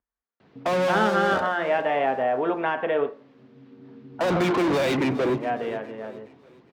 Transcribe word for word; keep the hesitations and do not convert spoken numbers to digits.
हाँ हाँ हाँ याद आया याद आया, वो लोग नाच रहे हो। हाँ बिल्कुल भाई बिल्कुल। याद है याद है याद है।